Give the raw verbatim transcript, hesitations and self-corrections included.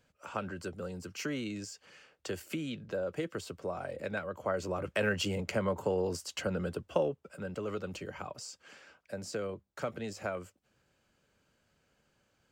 hundreds of millions of trees to feed the paper supply, and that requires a lot of energy and chemicals to turn them into pulp and then deliver them to your house. And so companies have